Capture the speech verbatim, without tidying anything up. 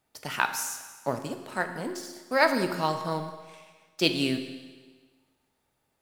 To the house, or the apartment, wherever you call home. Did you